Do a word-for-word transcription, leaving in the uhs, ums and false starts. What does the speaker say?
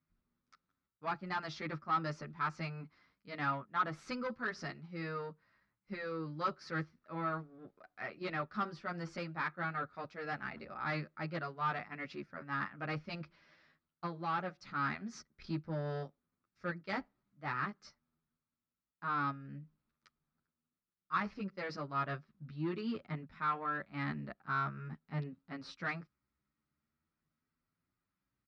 walking down the street of Columbus and passing, you know, not a single person who who looks or or you know comes from the same background or culture than I do. I I get a lot of energy from that, but I think a lot of times people forget that. Um, I think there's a lot of beauty and power and um, and and strength